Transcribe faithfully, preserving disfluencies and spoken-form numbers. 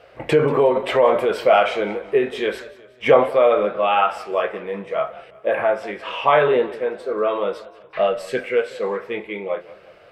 Typical Toronto's fashion, it just jumps out of the glass like a ninja. It has these highly intense aromas of citrus, so we're thinking like